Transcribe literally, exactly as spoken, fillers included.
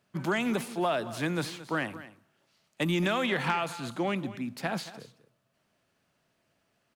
bring the floods in the spring, and you know your house is going to be tested,